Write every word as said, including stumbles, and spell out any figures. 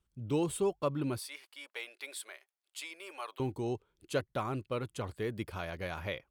دو سو قبل مسیح کی پینٹنگز میں چینی مردوں کو چٹان پر چڑھتے دکھایا گیا ہے۔